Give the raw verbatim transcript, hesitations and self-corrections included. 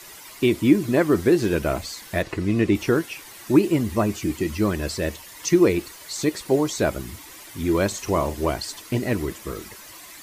If you've never visited us at Community Church, we invite you to join us at two eight six four seven U S twelve West in Edwardsburg.